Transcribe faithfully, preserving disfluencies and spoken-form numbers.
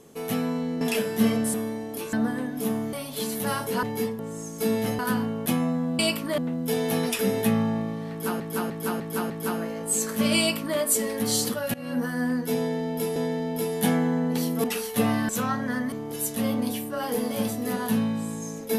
Nicht verpassen. Aber jetzt regnet in Strömen. Ich wär Sonne, jetzt bin ich völlig nass.